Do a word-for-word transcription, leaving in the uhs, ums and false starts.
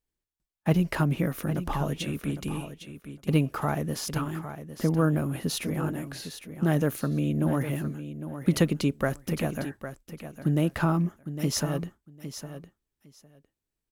I didn't come here for an apology, B D. I didn't cry this time. There were no histrionics, neither for me nor him. We took a deep breath together. When they come, I said, I said, I said,